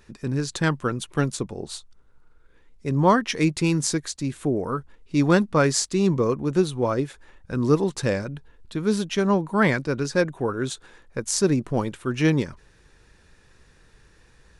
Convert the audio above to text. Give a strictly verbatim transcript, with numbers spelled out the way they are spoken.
in his temperance principles. In March eighteen sixty-four, he went by steamboat with his wife and little Ted to visit General Grant at his headquarters at City Point, Virginia.